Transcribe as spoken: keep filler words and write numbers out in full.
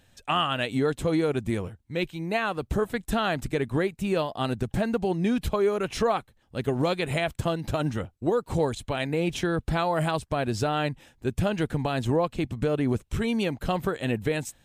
On at your Toyota dealer, making now the perfect time to get a great deal on a dependable new Toyota truck like a rugged half-ton Tundra. Workhorse by nature, powerhouse by design, the Tundra combines raw capability with premium comfort and advanced